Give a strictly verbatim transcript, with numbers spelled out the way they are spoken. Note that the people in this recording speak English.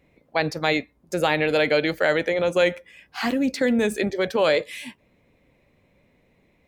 went to my designer that I go to for everything. And I was like, how do we turn this into a toy?